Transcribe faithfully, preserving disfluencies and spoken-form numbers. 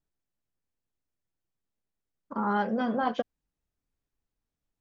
啊，那那这